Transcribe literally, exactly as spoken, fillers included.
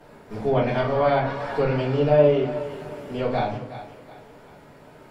ควรนะครับเพราะว่าทัวร์นาเมนต์นี้ได้มีโอกาส